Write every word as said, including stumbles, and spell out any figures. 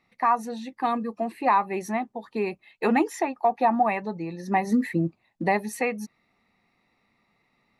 casas de câmbio confiáveis, né? Porque eu nem sei qual que é a moeda deles, mas enfim, deve ser